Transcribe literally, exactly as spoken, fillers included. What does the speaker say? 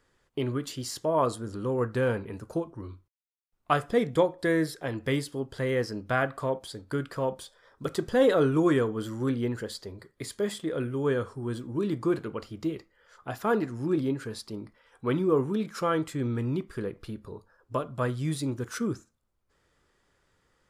in which he spars with Laura Dern in the courtroom. I've played doctors and baseball players and bad cops and good cops, but to play a lawyer was really interesting, especially a lawyer who was really good at what he did. I found it really interesting when you are really trying to manipulate people, but by using the truth.